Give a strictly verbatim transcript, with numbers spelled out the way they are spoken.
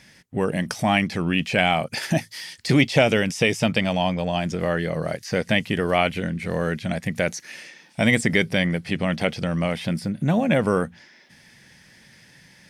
were inclined to reach out to each other and say something along the lines of, are you all right? So thank you to Roger and George. And I think that's, I think it's a good thing that people are in touch with their emotions. And no one ever,